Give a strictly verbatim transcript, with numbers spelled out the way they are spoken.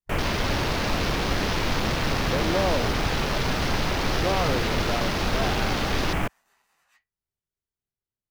Hello. Sorry about that.